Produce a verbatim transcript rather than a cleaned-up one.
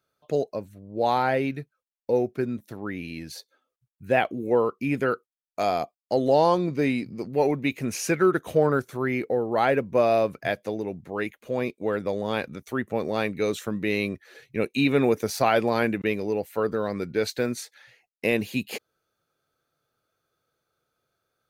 couple of wide open threes that were either uh, along the, the what would be considered a corner three or right above at the little break point where the line, the three point line goes from being, you know, even with the sideline to being a little further on the distance. And he